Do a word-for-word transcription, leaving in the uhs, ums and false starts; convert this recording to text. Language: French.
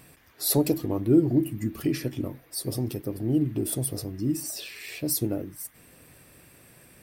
cent quatre-vingt-deux route du Pré Châtelain, soixante-quatorze mille deux cent soixante-dix Chassenaz